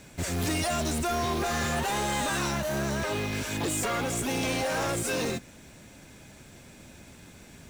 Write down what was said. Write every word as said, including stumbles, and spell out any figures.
The others don't matter. It's honestly us.